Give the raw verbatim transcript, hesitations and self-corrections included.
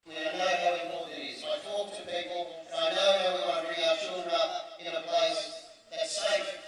I know how important it is. I talk to people, and I know I want to bring our children up in a place that's safe.